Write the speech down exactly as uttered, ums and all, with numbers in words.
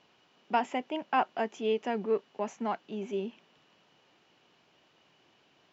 but setting up A theatre group was not easy